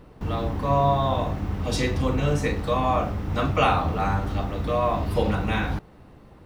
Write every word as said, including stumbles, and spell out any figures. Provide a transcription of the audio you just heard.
แล้วก็พอเช็ดโทนเนอร์เสร็จก็น้ำเปล่าล้างครับแล้วก็โฟมล้างหน้า